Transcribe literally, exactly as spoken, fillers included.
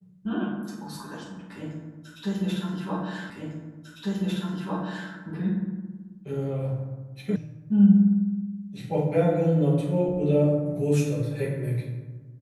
Hm, ausgerechnet, okay. Stelle ich mir stressig vor. Okay. Stelle ich mir stressig vor. Okay. Äh, ich bin Mhm. ich brauche Berge, Natur oder Großstadt, Heckmeck.